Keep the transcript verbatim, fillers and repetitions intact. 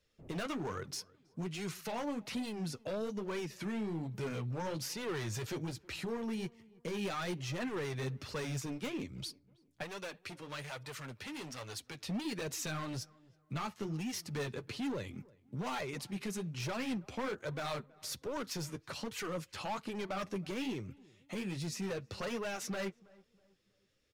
In other words, would you follow teams all the way through the World Series if it was purely A I-generated plays and games? I know that people might have different opinions on this, but to me that sounds not the least bit appealing. Why? It's because a giant part about sports is the culture of talking about the game. Hey, did you see that play last night?